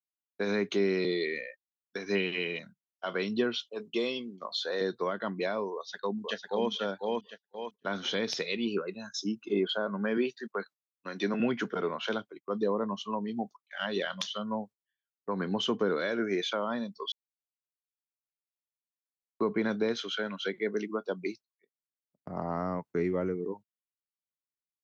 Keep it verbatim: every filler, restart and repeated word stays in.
Desde que, desde Avengers Endgame, no sé, todo ha cambiado, ha sacado Ha muchas sacado muchas cosas, cosas, cosas. las, no sé, series y vainas así que, o sea, no me he visto y pues no entiendo mucho, pero no sé, las películas de ahora no son lo mismo porque, ah, ya no son los, los mismos superhéroes y esa vaina, entonces, ¿qué opinas de eso? O sea, no sé qué películas te has visto. Ah, ok, vale, bro.